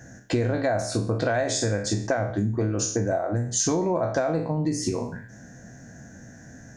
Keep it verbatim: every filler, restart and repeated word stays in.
che il ragazzo potrà essere accettato in quell'ospedale solo a tale condizione.